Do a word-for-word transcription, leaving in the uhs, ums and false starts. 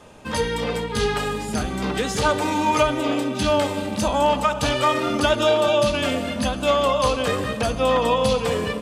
سنگ صبورم اینجا طاقت غم نداره نداره نداره